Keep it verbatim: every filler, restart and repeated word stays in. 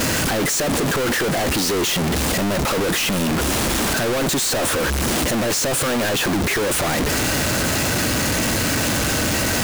I accept the torture of accusation and my public shame. I want to suffer, and by suffering I shall be purified.